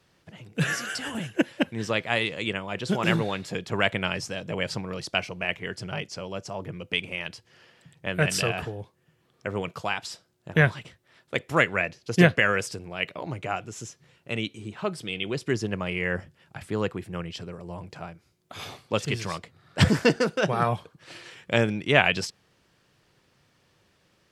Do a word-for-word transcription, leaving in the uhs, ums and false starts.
What is he doing? And he's like, I, you know, I just want everyone to to recognize that that we have someone really special back here tonight. So let's all give him a big hand. And that's then, so uh, cool. Everyone claps. And yeah. I'm like, like bright red, just yeah. embarrassed and like, oh my God, this is. And he he hugs me and he whispers into my ear, I feel like we've known each other a long time. Oh, let's Jesus. get drunk. Wow. And yeah, I just.